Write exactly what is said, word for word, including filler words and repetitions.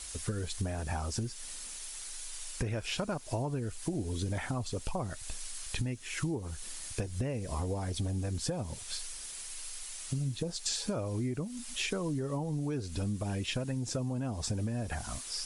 the first madhouses, they have shut up all their fools in a house apart, to make sure that they are wise men themselves. And just so, you don't show your own wisdom by shutting someone else in a madhouse.